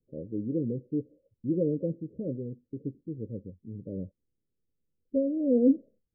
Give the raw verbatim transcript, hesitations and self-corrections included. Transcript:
好，就一个人吃，一个人光吃菜就能吃出七十块钱，明白吗？所以